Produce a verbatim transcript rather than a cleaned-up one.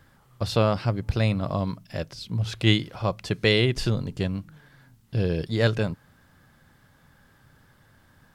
Og så har vi planer om at måske hoppe tilbage i tiden igen. Øh, I al den